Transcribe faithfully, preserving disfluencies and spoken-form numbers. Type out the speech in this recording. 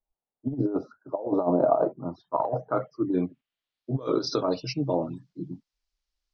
Dieses grausame Ereignis war Auftakt zu den Oberösterreichischen Bauernkriegen.